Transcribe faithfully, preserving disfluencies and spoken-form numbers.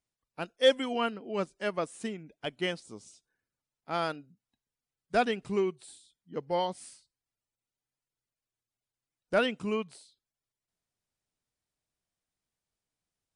and everyone who has ever sinned against us. And that includes your boss. That includes